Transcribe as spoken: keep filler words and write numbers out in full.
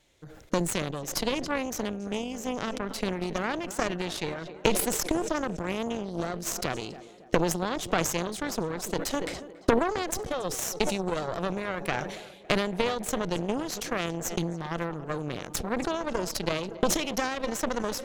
than sandals. Today brings an amazing opportunity that I'm excited to share. It's the scoop on a brand new love study that was launched by Sandals Resorts that took the romance pulse, if you will, of America and unveiled some of the newest trends in modern romance. We're going to go over those today. We'll take a dive into some of the most